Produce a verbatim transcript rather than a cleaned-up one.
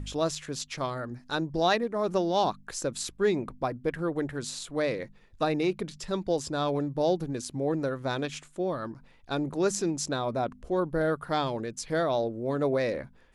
lustrous charm, and blinded are the locks of spring by bitter winter's sway. Thy naked temples now in baldness mourn their vanished form, and glistens now that poor bare crown, its hair all worn away.